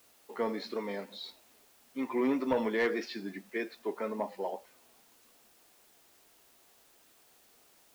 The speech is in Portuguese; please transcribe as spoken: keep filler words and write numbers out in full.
tocando instrumentos, incluindo uma mulher vestida de preto tocando uma flauta.